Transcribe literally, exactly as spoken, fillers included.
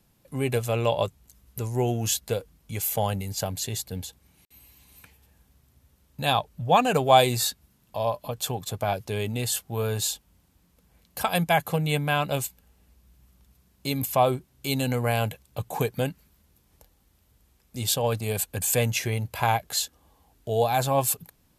rid of a lot of the rules that you find in some systems. Now, one of the ways I, I talked about doing this was cutting back on the amount of info in and around equipment. This idea of adventuring packs, or as I've